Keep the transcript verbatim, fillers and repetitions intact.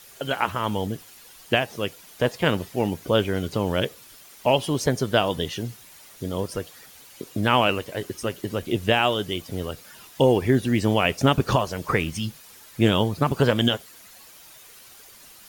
the aha moment. That's like that's kind of a form of pleasure in its own right. Also, a sense of validation. You know, it's like now I like it's like it's like it validates me. Like, oh, here's the reason why. It's not because I'm crazy. You know, it's not because I'm a nut.